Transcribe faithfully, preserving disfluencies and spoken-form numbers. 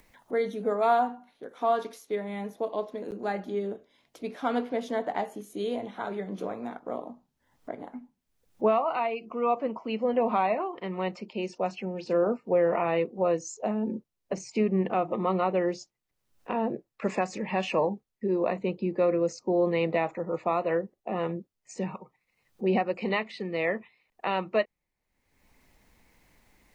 Where did you grow up, your college experience, what ultimately led you to become a commissioner at the S E C, and how you're enjoying that role right now? Well, I grew up in Cleveland, Ohio, and went to Case Western Reserve, where I was um, a student of, among others, um, Professor Heschel, who I think you go to a school named after her father. Um, so we have a connection there. Um, but